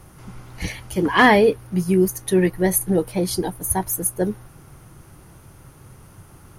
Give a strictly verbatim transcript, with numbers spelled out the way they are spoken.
Can "I" be used to request invocation of a subsystem?